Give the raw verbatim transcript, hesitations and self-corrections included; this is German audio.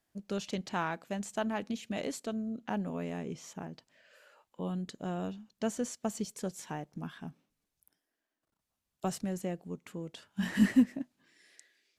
durch den Tag. Wenn es dann halt nicht mehr ist, dann erneuere ich es halt. Und äh, das ist, was ich zurzeit mache, was mir sehr gut tut.